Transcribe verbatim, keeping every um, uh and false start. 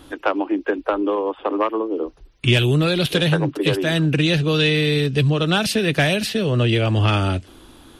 estamos intentando salvarlo, pero... ¿Y alguno de los tres está en riesgo de desmoronarse, de caerse, o no llegamos a